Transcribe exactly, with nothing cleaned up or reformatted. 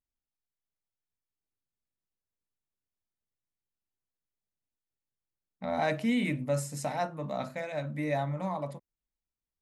اكيد، بس ساعات ببقى خارق بيعملوها على طول.